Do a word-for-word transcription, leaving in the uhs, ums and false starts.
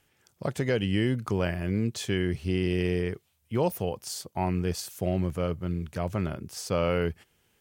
I'd like to go to you, Glenn, to hear your thoughts on this form of urban governance. So